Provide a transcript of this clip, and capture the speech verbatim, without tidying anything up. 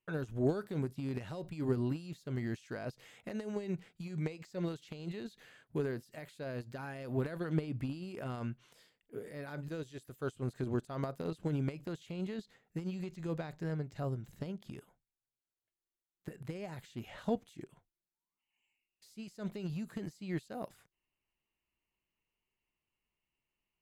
partner's working with you to help you relieve some of your stress. And then when you make some of those changes, whether it's exercise, diet, whatever it may be, um, and I'm, those are just the first ones because we're talking about those. When you make those changes, then you get to go back to them and tell them thank you. That they actually helped you see something you couldn't see yourself.